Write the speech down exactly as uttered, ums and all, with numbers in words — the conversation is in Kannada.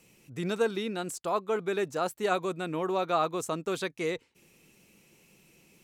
ದಿನದಲ್ಲಿ ನನ್ ಸ್ಟಾಕ್ಗಳ್ ಬೆಲೆ ಜಾಸ್ತಿ ಆಗೋದ್ನ ನೋಡ್ವಾಗ ಆಗೋ ಸಂತೋಷಕ್ಕೆ